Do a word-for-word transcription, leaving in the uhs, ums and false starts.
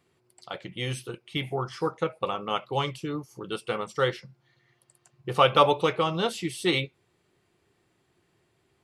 I could use the keyboard shortcut, but I'm not going to for this demonstration. If I double click on this, you see